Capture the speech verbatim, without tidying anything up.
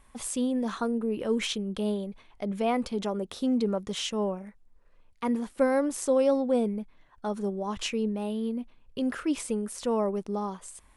have seen the hungry ocean gain advantage on the kingdom of the shore, and the firm soil win of the watery main increasing store with loss.